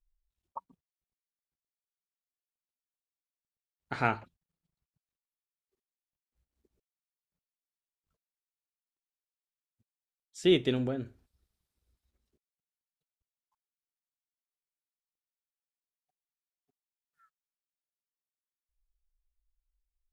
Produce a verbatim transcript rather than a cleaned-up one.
Ajá. Sí, tiene un buen.